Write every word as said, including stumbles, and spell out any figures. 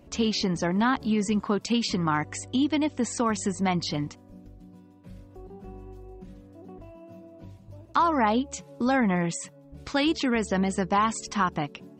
Quotations are not using quotation marks even if the source is mentioned. All right, learners. Plagiarism is a vast topic.